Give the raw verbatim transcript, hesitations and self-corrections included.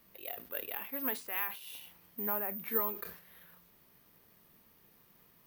But yeah, but yeah, here's my stash. Not that drunk.